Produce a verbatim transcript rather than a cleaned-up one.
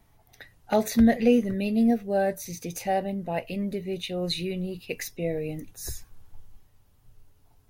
Ultimately, the meaning of words is determined by individuals' unique experience.